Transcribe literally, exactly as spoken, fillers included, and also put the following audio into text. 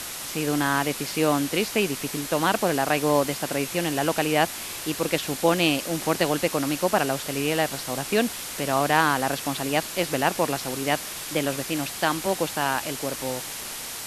Ha sido una decisión triste y difícil tomar por el arraigo de esta tradición en la localidad y porque supone un fuerte golpe económico para la hostelería y la restauración, pero ahora la responsabilidad es velar por la seguridad de los vecinos. Tampoco está el cuerpo